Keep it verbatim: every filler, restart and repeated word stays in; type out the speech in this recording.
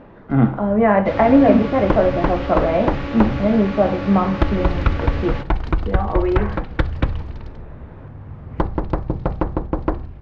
Mm. Um, yeah, I mean, like, beside the shop is a health shop, right? Mm. And then we've got this mom seeing the kid, you know, away.